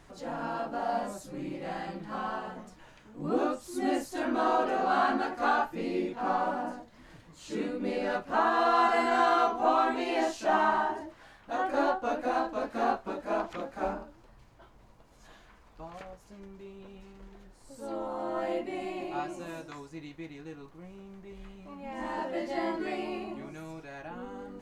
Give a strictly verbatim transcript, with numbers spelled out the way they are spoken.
Java, sweet and hot. Whoops, Mister Moto, I'm a coffee pot. Shoot me a pot and I'll pour me a shot. A cup, a cup, a cup, a cup, a cup. Boston beans, soybeans. I said those itty bitty little green beans. Cabbage and greens. You know that I'm